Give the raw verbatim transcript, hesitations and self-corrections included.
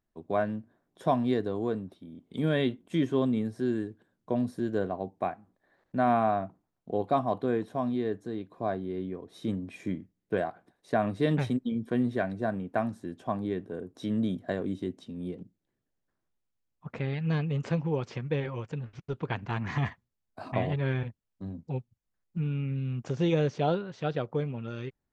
有关创业的问题，因为据说您是公司的老板，那我刚好对创业这一块也有兴趣。对啊，想先哎，请您分享一下你当时创业的经历，还有一些经验。OK，那您称呼我前辈，我真的是不敢当，哎，好，因为嗯我嗯，只是一个小小小规模的